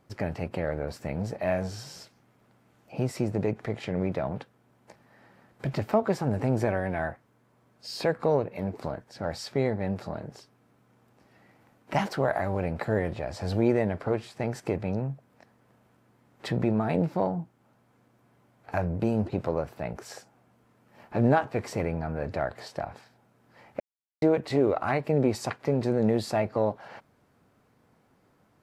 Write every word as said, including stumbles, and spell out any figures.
is going to take care of those things as he sees the big picture and we don't. But to focus on the things that are in our circle of influence, or our sphere of influence. That's where I would encourage us, as we then approach Thanksgiving, to be mindful of being people of thanks, of not fixating on the dark stuff. I do it too. I can be sucked into the news cycle